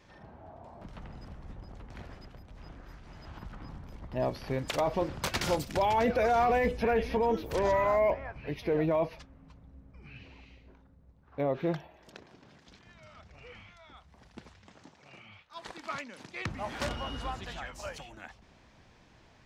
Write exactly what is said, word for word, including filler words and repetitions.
Ja, hab's gesehen. Ah, von, von, boah, hinter, ja, rechts, rechts von uns. Oh, ich stelle mich auf. Ja, okay. Auf die Beine, gehen wir! Auf fünfundzwanzig Sicherheitszone.